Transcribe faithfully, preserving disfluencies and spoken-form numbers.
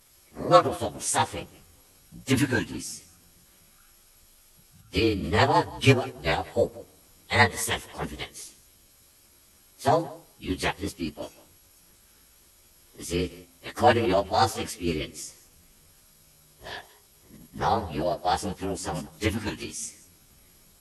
lot of suffering, difficulties. They never give up their hope and self-confidence. So, you Japanese people, you see, according to your past experience, uh, now you are passing through some difficulties.